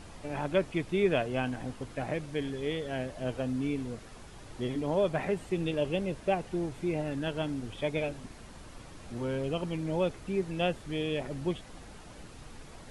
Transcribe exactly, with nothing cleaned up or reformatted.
حاجات كتيرة يعني كنت أحب الايه أغنيه له، لأن هو بحس إن الأغاني بتاعته فيها نغم وشجن، ورغم إن هو كتير ناس بيحبوش